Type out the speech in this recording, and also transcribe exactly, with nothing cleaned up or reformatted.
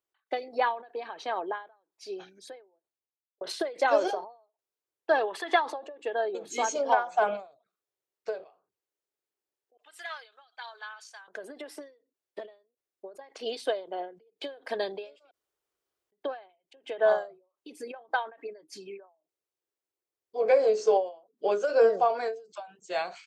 跟腰那边好像有拉到筋，所以我我睡觉的时候，对我睡觉的时候就觉得有酸痛，拉伤了，对吧？我不知道有没有到拉伤，可是就是可能我在提水呢，就可能连续对就觉得一直用到那边的肌肉。我跟你说，我这个方面是专家。嗯